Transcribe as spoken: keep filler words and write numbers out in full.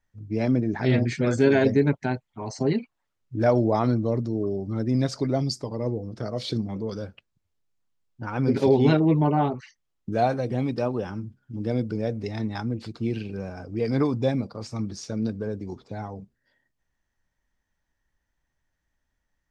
بيعمل الحاجة هي وهو مش واقف مزارع قدامه. عندنا بتاعت عصاير؟ لا، وعامل برضو، ما دي الناس كلها مستغربة وما تعرفش الموضوع ده. عامل لا والله فطير. أول مرة أعرف. لا لا، جامد أوي يا عم، جامد بجد يعني. عامل فطير آه، بيعمله قدامك أصلا بالسمنة البلدي وبتاعه.